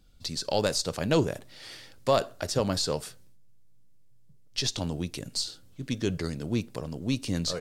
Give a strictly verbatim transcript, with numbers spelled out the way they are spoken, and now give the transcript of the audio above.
all that stuff. I know that. But I tell myself, just on the weekends. You'd be good during the week, but on the weekends, oh,